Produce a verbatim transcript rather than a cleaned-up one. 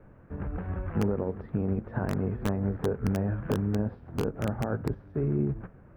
little teeny tiny things that may have been missed that are hard to see.